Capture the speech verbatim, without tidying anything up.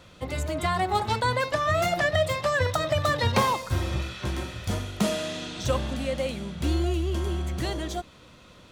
Te spingeare vorba de ploaie, de mergitor în patima de foc. Jocul e de iubit când îl joc.